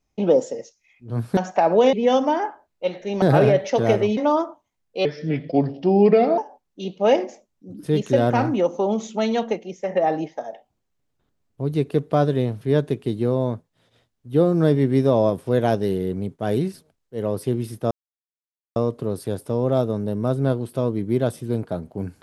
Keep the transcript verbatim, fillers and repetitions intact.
mil veces. Hasta buen idioma, el clima, había choque claro. de hielo. Eh, es mi cultura. Y pues sí, hice claro. el cambio, fue un sueño que quise realizar. Oye, qué padre. Fíjate que yo, yo no he vivido afuera de mi país, pero sí he visitado otros y hasta ahora donde más me ha gustado vivir ha sido en Cancún.